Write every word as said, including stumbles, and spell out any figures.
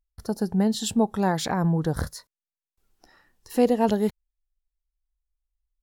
dat het mensensmokkelaars aanmoedigt. De federale